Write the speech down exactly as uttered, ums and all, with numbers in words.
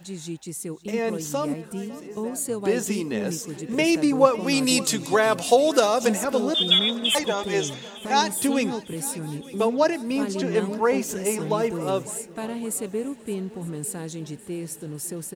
Digite seu and some I D ou seu busyness, maybe what we need to grab hold of and have a little light of is not doing, but what it means to embrace a life of